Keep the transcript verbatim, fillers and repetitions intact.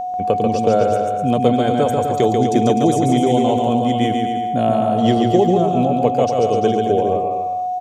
Потому что, напоминаю, Tesla хотел выйти на восемь миллионов автомобилей ежегодно, но пока что это далеко